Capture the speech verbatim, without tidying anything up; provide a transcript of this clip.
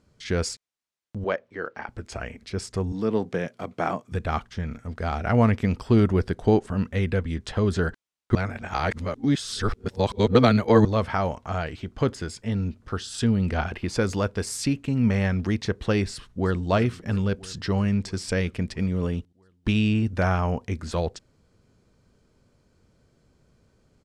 just whet your appetite just a little bit about the doctrine of God. I want to conclude with a quote from A W Tozer. I love how uh, he puts this in Pursuing God. He says, let the seeking man reach a place where life and lips join to say continually, be thou exalted.